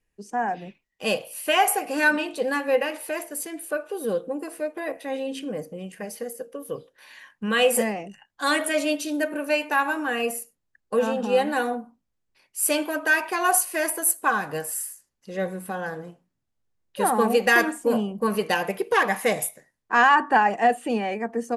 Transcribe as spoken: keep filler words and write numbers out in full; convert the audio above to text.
sabe? É, festa que realmente, na verdade, festa sempre foi para os outros, nunca foi para a gente mesmo. A gente faz festa para os outros. Mas É, antes a gente ainda aproveitava mais. Hoje em dia, aham. não. Sem contar aquelas festas pagas. Você já ouviu falar, né? Que os Não, como convidados, assim? convidada que paga a festa. Ah, tá. É assim, é que a pessoa